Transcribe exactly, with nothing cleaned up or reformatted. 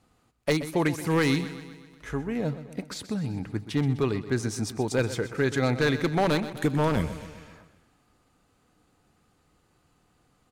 eight forty-three, Career Explained with Jim Bully, Business and Sports Editor at Career Geelong Daily. Good morning. Good morning.